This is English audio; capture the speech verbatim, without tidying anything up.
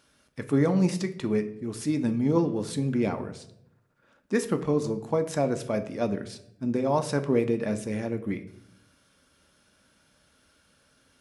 If we only stick to it, you'll see the mule will soon be ours." This proposal quite satisfied the others, and they all separated as they had agreed.